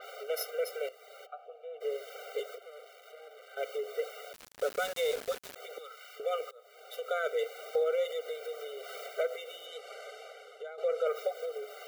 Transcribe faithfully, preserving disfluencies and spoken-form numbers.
Let's appunde de de hakilde to bange bodditigol gonka sukaɓe horejo de jomi tabiri yagorgal foɓɓudu